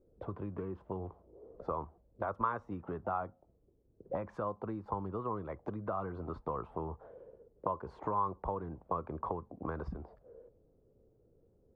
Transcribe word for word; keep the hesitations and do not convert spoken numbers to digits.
two, three days, fool. So that's my secret, dog. X L threes, homie. Those are only like three dollars in the stores, fool. Fucking strong, potent, fucking cold medicines.